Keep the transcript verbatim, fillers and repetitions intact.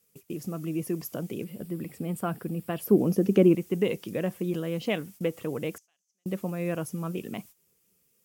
som har blivit substantiv. Att det liksom är en sakkunnig person. Så jag tycker det är lite bökigare. Därför gillar jag själv bättre ord. Det får man ju göra som man vill med.